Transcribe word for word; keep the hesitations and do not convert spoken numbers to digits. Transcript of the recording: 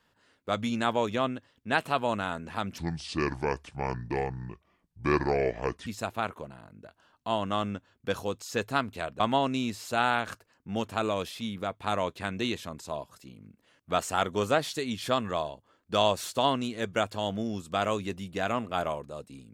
و بینوایان نتوانند همچون ثروتمندان به راحتی سفر کنند. آنان به خود ستم کرد و ما نیز سخت متلاشی و پراکندهشان ساختیم و سرگذشت ایشان را داستانی عبرت آموز برای دیگران قرار دادیم.